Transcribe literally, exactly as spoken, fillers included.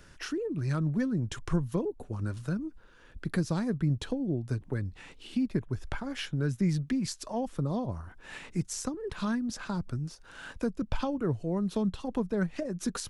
extremely unwilling to provoke one of them, because I have been told that when heated with passion, as these beasts often are, it sometimes happens that the powder horns on top of their heads explode.